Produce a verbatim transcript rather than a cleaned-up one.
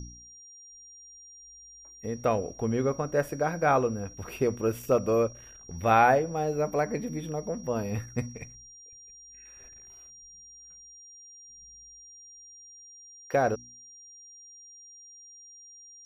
Então, comigo acontece gargalo, né? Porque o processador vai, mas a placa de vídeo não acompanha. Cara,